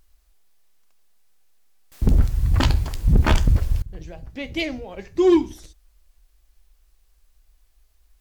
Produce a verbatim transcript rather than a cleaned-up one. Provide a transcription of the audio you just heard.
Je vais te péter, moi, je tousse!